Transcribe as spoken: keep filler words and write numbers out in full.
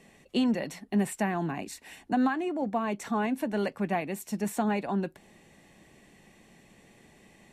ended in a stalemate. The money will buy time for the liquidators to decide on the